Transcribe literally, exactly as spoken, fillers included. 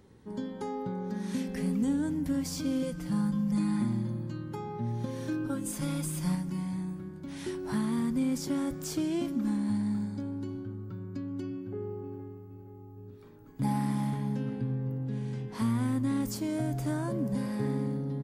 그 눈부시던 날 온 세상은 환해졌지만 날 안아주던 날